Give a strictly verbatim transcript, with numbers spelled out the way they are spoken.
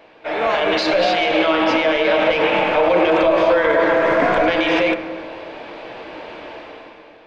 And especially in ninety-eight, I think I wouldn't have got through many things.